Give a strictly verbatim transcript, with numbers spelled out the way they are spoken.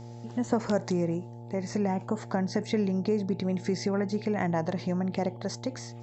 Weakness of her theory: there is a lack of conceptual linkage between physiological and other human characteristics.